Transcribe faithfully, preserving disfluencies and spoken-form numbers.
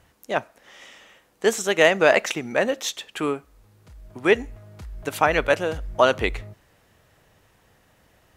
yeah, this is a game where I actually managed to win the final battle on a pig.